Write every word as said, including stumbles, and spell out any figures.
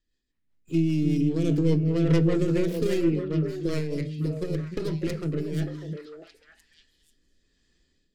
Y bueno, tuve muy buenos recuerdos de eso y bueno, fue, fue, fue complejo en realidad.